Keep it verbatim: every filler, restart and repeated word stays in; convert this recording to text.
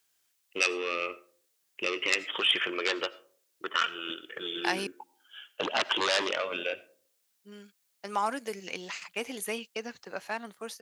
لو لو أنتِ عايزة تخشي في المجال ده بتاع ال أيوه. ال الأكل يعني أو ال إمم. المعارض ال الحاجات اللي زي كده بتبقى فعلًا فرصة